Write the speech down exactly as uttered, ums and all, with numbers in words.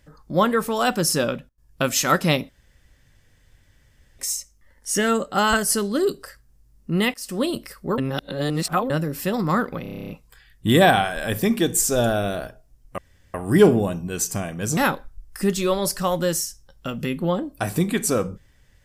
wonderful episode of Shark Hank. So, uh, so Luke, next week, we're in another film, aren't we? Yeah, I think it's uh, a real one this time, isn't it? Yeah, could you almost call this a big one? I think it's a